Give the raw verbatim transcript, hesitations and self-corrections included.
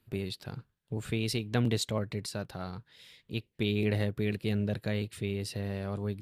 Page था। वो face एकदम डिस्टॉर्टेड सा था। एक पेड़ है, पेड़ के अंदर का एक फेस है और वो एक